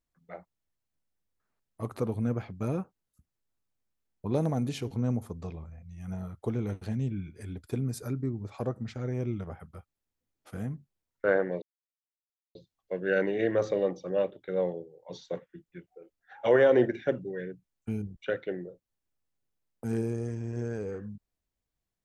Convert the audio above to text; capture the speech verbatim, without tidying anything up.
بحبها. اكتر اغنيه بحبها، والله انا ما عنديش اغنيه مفضله، يعني انا كل الاغاني اللي بتلمس قلبي وبتحرك مشاعري هي اللي بحبها. فاهم؟ فاهم قصدي. طب يعني ايه مثلا سمعته كده وأثر فيك جدا، او يعني بتحبه يعني مم. بشكل ما؟ إيه،